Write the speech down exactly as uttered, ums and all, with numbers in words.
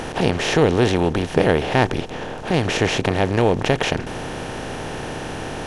I am sure Lizzie will be very happy. I am sure she can have no objection."